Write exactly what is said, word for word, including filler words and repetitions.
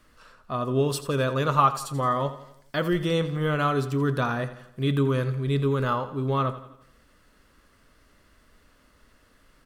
Uh, the Wolves play the Atlanta Hawks tomorrow. Every game from here on out is do or die. We need to win. We need to win out. We want to